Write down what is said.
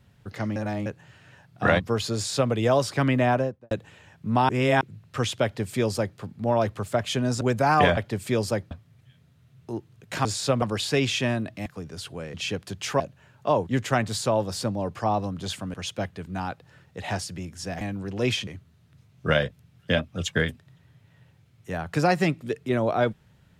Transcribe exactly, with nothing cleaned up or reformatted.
coming at it uh, right. versus somebody else coming at it. That my yeah, perspective feels like per, more like perfectionism. Without yeah. perspective feels like some conversation and this way ship to try. Oh, you're trying to solve a similar problem just from a perspective, not it has to be exact and relation. Right. Yeah, that's great. Yeah, because I think that, you know I